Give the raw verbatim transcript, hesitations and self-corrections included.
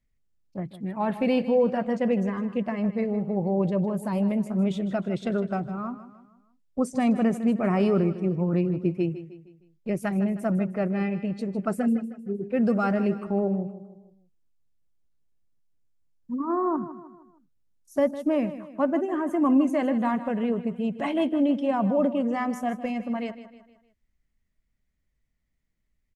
सच में। और फिर एक वो होता था जब एग्जाम के टाइम पे, वो हो हो जब वो असाइनमेंट सबमिशन का प्रेशर होता था, उस टाइम पर असली पढ़ाई हो रही थी हो रही होती थी कि असाइनमेंट सबमिट करना है, टीचर को पसंद नहीं, फिर दोबारा लिखो। हाँ सच में। और पता है यहाँ से मम्मी से अलग डांट पड़ रही होती थी, पहले क्यों नहीं किया, बोर्ड के एग्जाम सर पे हैं तुम्हारे।